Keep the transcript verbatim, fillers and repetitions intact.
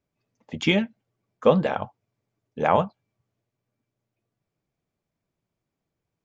Fijian, Gondau, Laos,